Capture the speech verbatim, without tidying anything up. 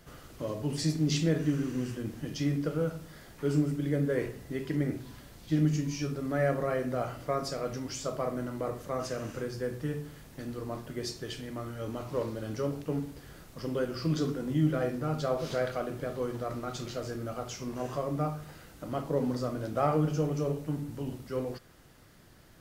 Бұл сіздің ишмердүүлігіңіздің жиынтығы. Өзіңіз білгендей, эки миң жыйырма үчүнчү жылдың ноябрь айында Францияға жұмыш сапар менен барып, Францияның президенті, мен урматтуу кесиптешим Эммануэль Макрон менен жолуктум. Ошондой эле ушул жылдын июль айында Жайкы Олимпиада оюндарынын ачылыш аземине катышуунун алкагында Макрон мырза менен дагы бир жолу жолуктум. Бул жолугуш